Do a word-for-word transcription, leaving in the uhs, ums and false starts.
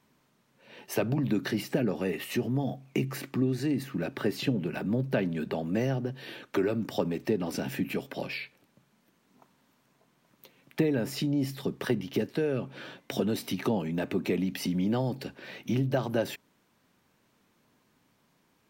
Sa boule de cristal aurait sûrement explosé sous la pression de la montagne d'emmerdes que l'homme promettait dans un futur proche. Tel un sinistre prédicateur, pronostiquant une apocalypse imminente, il darda